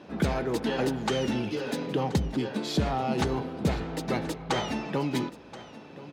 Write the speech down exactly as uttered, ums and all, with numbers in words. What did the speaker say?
Gado, are you ready? Don't be shy, yo. Back, back, back. Don't be